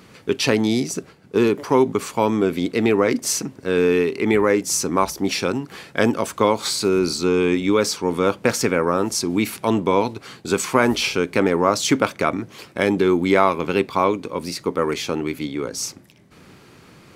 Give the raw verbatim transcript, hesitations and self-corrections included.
a Chinese uh, probe from uh, the Emirates, uh, Emirates Mars mission, and of course uh, the U S rover Perseverance with on board the French uh, camera SuperCam, and uh, we are very proud of this cooperation with the U S.